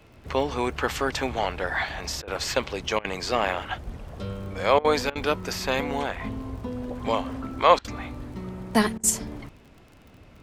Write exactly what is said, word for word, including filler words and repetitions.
People who would prefer to wander instead of simply joining Zion. They always end up the same way. Well, mostly. That's